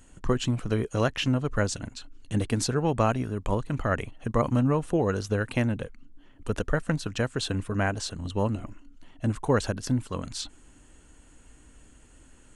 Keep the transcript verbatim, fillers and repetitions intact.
approaching for the election of a president, and a considerable body of the Republican Party had brought Monroe forward as their candidate, but the preference of Jefferson for Madison was well known, and of course had its influence.